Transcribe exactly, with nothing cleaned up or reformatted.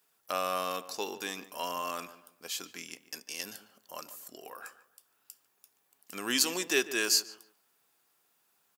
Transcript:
Uh, clothing on, that should be an in, on floor. And the reason we did this,